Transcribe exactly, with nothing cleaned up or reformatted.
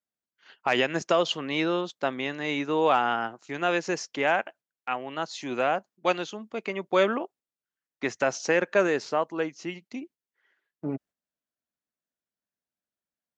Allá en Estados Unidos también he ido a fui una vez a esquiar a una ciudad, bueno, es un pequeño pueblo que está cerca de Salt Lake City. Mm.